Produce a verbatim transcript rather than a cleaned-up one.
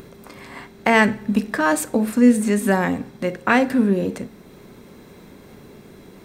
And because of this design that I created,